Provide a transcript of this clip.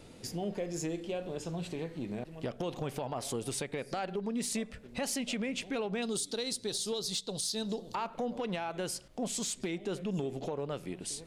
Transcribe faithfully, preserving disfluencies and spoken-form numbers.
Isso não quer dizer que a doença não esteja aqui, né? De acordo com informações do secretário do município, recentemente pelo menos três pessoas estão sendo acompanhadas com suspeitas do novo coronavírus.